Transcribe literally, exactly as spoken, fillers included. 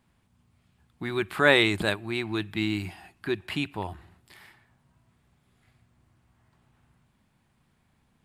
We would pray that we would be good people.